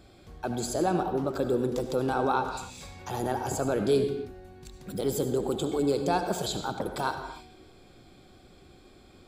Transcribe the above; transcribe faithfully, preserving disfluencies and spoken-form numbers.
Abdulsalam Abubakar domin tattaunawa. A ranar Asabar dai Majalisar Dokokin Ƙungiyar ta Ƙasashen Afirka